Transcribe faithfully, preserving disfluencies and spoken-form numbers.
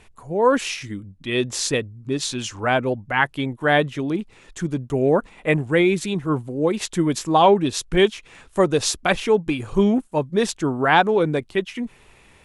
"Of course you did," said Missus Rattle, backing gradually to the door and raising her voice to its loudest pitch for the special behoof of Mister Rattle in the kitchen.